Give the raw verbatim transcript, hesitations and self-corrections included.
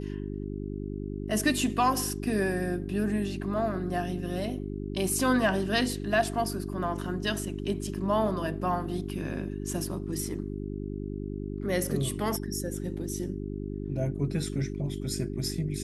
Est-ce que tu penses que biologiquement on y arriverait? Et si on y arriverait, là je pense que ce qu'on est en train de dire, c'est qu'éthiquement on n'aurait pas envie que ça soit possible. Mais est-ce que tu penses que ça serait possible? D'un côté, ce que je pense que c'est possible,